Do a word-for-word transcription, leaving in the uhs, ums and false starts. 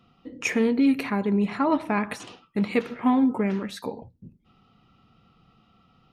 Trinity Academy Halifax and Hipperholme Grammar School.